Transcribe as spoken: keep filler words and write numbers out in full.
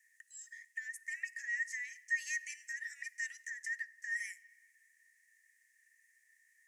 नाश्ते में खाया जाए तो ये दिन भर हमें तरोताजा रखता है।